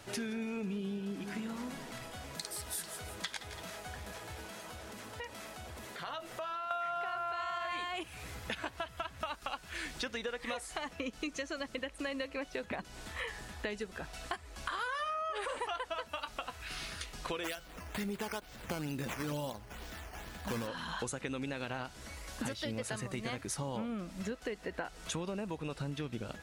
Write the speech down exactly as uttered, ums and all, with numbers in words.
トゥーミーいくよ。乾杯。ちょっといただきます。はい、じゃあその間つないでおきましょうか。大丈夫か。ああこれやってみたかったんですよ。このお酒飲みながら配信をさせていただく。そう、うん、ずっと言ってた。ちょうどね僕の誕生日が